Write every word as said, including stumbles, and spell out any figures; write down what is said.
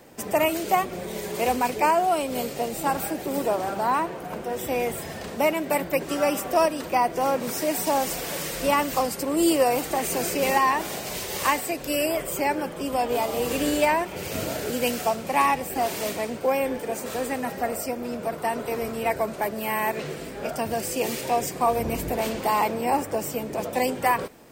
treinta, pero marcado en el pensar futuro, ¿verdad? Entonces, ver en perspectiva histórica todos los sucesos que han construido esta sociedad hace que sea motivo de alegría y de encontrarse, de reencuentros. Entonces nos pareció muy importante venir a acompañar estos doscientos jóvenes treinta años, doscientos treinta